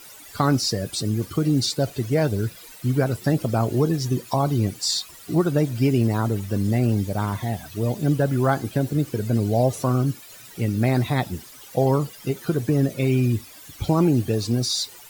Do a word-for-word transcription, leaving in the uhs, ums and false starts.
concepts and you're putting stuff together, you've got to think about what is the audience, what are they getting out of the name that I have? Well, M W Wright and Company could have been a law firm in Manhattan, or it could have been a plumbing business